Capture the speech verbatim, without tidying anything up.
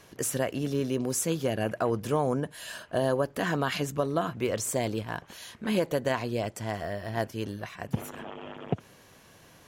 إسرائيلي لمسيرة أو درون واتهم حزب الله بإرسالها. ما هي تداعيات هذه الحادثة؟